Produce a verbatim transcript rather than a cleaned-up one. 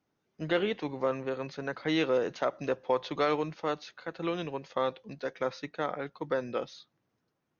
Garrido gewann während seiner Karriere Etappen der Portugal-Rundfahrt, Katalonien-Rundfahrt und der Clásica Alcobendas.